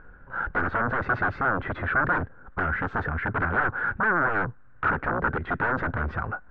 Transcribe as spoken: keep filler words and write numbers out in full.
打算再写写信去去书店，二十四小时不打烊，那我可真的得去端详端详了。